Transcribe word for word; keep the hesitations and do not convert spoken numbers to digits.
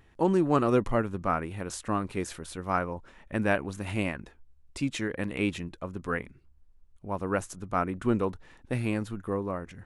Only one other part of the body had a strong case for survival, and that was the hand, teacher and agent of the brain. While the rest of the body dwindled, the hands would grow larger.